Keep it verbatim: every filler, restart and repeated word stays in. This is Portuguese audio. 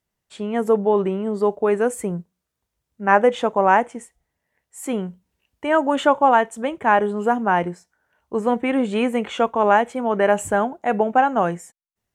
Tinhas ou bolinhos ou coisa assim. Nada de chocolates? Sim, tem alguns chocolates bem caros nos armários. Os vampiros dizem que chocolate em moderação é bom para nós.